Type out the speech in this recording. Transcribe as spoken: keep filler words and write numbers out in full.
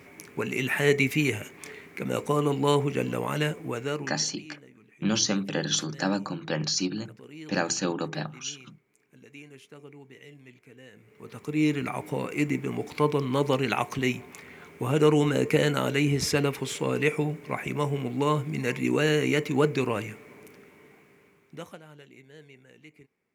Cacic no sempre resultava comprensible per als europeus. وهدروا ما كان عليه السلف الصالح رحمهم الله من الرواية والدراية. دخل على الإمام مالك